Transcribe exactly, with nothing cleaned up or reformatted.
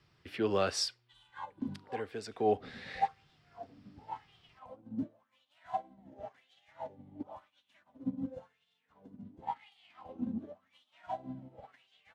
fuel us that are physical.